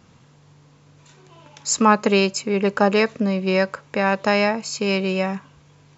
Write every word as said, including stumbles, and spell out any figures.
смотреть великолепный век пятая серия